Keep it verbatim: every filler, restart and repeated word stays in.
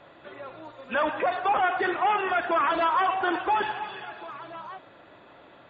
لو كبرت الأمة على أرض القدس